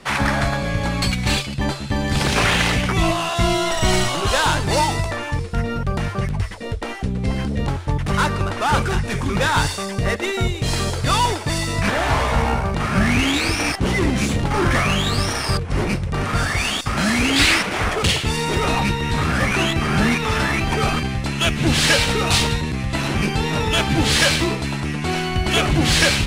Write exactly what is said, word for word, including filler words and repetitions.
Ready, go! Let